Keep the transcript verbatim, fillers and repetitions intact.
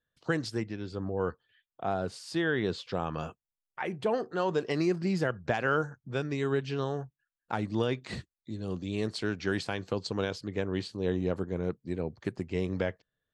Prince they did as a more uh, serious drama. I don't know that any of these are better than the original. I like, you know, The Answer. Jerry Seinfeld, someone asked him again recently, are you ever going to, you know, get the gang back